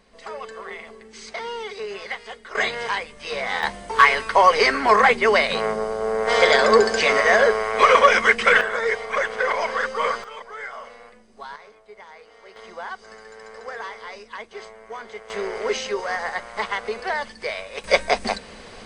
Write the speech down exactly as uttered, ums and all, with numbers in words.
Telegram. Say, that's a great idea. I'll call him right away. Hello, General. Why did I wake you up? Well, I, I, I just wanted to wish you a, a happy birthday.